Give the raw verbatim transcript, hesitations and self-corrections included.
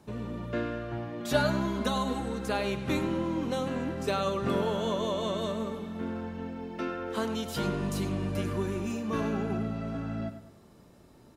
战斗在冰冷角落，和你轻轻的回眸。